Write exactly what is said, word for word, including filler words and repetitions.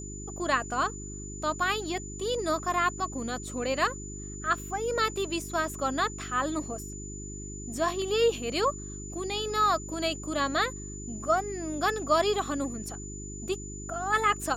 कुरा त तपाईँ यति नकारात्मक हुन छोडेर आफैमाथि विश्वास गर्न थाल्नुहोस्। जहिल्यै हेऱ्यो कुनै न कुनै कुरामा गनगन गरिरहनुहुन्छ। दिक्क लाग्छ।